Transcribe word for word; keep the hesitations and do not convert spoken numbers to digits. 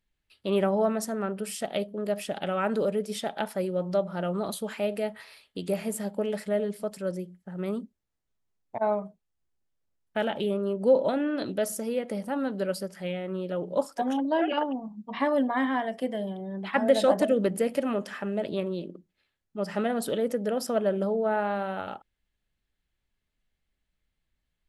يعني لو هو مثلا ما عندوش شقة يكون جاب شقة، لو عنده اوريدي شقة فيوضبها، لو ناقصه حاجة يجهزها كل خلال الفترة دي، فاهماني؟ اه. فلا يعني جو اون، بس هي تهتم بدراستها. يعني لو اختك انا والله شاطرة، اه بحاول معاها على كده، يعني انا حد بحاول ابقى شاطر دايما. وبتذاكر متحمل يعني متحملة مسؤولية الدراسة، ولا اللي هو